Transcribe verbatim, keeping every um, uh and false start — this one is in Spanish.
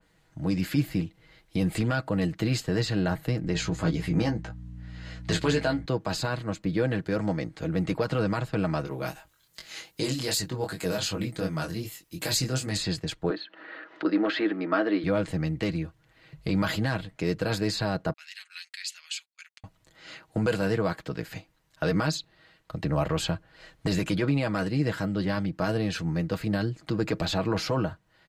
muy difícil, y encima con el triste desenlace de su fallecimiento. Después de tanto pasar, nos pilló en el peor momento, el veinticuatro de marzo en la madrugada. Él ya se tuvo que quedar solito en Madrid, y casi dos meses después pudimos ir mi madre y yo al cementerio, e imaginar que detrás de esa tapadera blanca estaba su cuerpo. Un verdadero acto de fe. Además, continúa Rosa, desde que yo vine a Madrid dejando ya a mi padre en su momento final, tuve que pasarlo sola,